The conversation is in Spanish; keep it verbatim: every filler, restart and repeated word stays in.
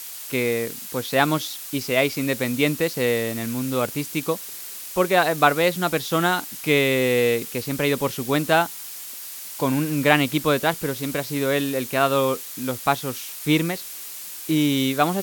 que pues seamos y seáis independientes en el mundo artístico, porque Barbé es una persona que, que siempre ha ido por su cuenta, con un gran equipo detrás, pero siempre ha sido él el que ha dado los pasos firmes. Y vamos a